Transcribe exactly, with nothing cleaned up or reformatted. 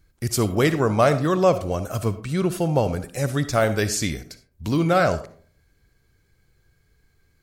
It's a way to remind your loved one of a beautiful moment every time they see it. Blue Nile.